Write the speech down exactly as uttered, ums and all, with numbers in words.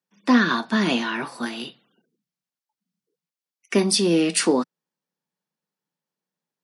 大败而回。根据楚